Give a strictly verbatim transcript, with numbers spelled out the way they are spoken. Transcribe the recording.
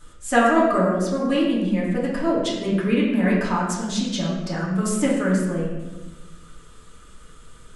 Several girls were waiting here for the coach, and they greeted Mary Cox when she jumped down vociferously.